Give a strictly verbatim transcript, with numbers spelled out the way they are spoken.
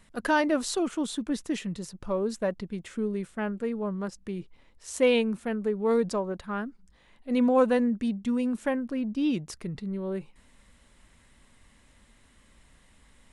A kind of social superstition to suppose that to be truly friendly one must be saying friendly words all the time, any more than be doing friendly deeds continually.